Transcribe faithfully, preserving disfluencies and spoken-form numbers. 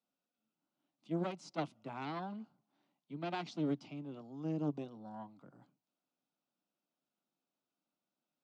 If you write stuff down, you might actually retain it a little bit longer.